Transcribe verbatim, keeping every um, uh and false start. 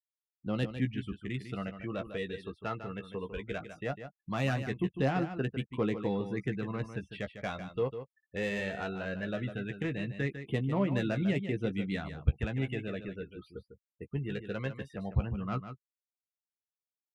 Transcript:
Non è più Gesù Cristo, non è più la fede soltanto, non è solo per grazia, ma è anche tutte altre piccole cose che devono esserci accanto eh, al, nella vita del credente, che noi nella mia Chiesa viviamo, perché la mia Chiesa è la Chiesa giusta. E quindi letteralmente stiamo ponendo un altro